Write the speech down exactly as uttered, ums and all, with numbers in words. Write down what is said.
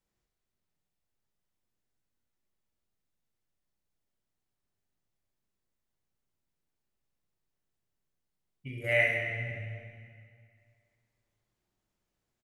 Bien.